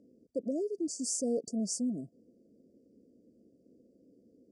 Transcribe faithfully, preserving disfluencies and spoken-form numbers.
But why didn't you say it to me sooner?